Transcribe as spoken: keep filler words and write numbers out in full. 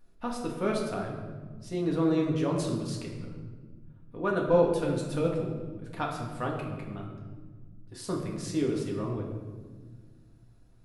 Past the first time, seeing as only young Johnson was skipper, but when a boat turns turtle with Captain Frank in command, there's something seriously wrong with it.